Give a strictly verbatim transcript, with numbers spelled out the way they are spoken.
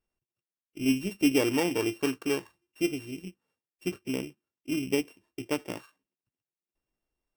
Il existe également dans les folklores kirghize, turkmène, ouzbek et tatar.